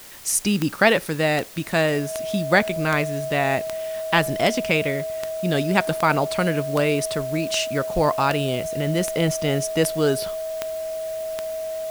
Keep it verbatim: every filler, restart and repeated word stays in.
Stevie credit for that, because he recognizes that as an educator, you know, you have to find alternative ways to reach your core audience. And in this instance, this was